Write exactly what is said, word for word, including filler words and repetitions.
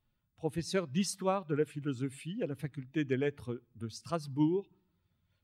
professeur d'histoire de la philosophie à la faculté des lettres de Strasbourg,